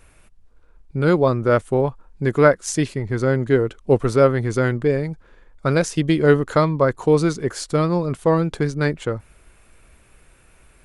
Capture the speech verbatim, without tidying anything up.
No one, therefore, neglects seeking his own good or preserving his own being, unless he be overcome by causes external and foreign to his nature.